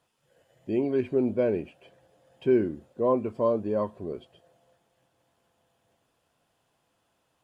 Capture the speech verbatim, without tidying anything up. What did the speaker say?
The Englishman vanished. two. Gone to find the alchemist.